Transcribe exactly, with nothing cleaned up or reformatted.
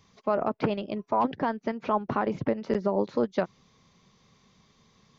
for obtaining informed consent from participants is also joined.